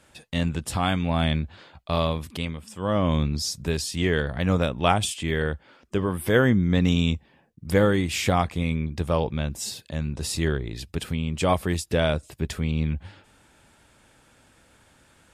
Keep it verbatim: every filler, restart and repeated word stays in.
in the timeline of Game of Thrones this year. I know that last year there were very many very shocking developments in the series, between Joffrey's death, between